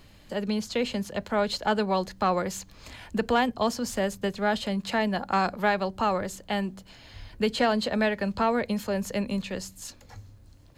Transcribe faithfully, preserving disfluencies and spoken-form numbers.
administrations approached other world powers. The plan also says that Russia and China are rival powers and they challenge American power, influence, and interests.